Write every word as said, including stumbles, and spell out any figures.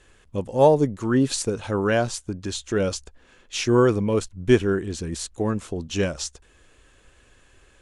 Of all the griefs that harass the distressed, sure the most bitter is a scornful jest.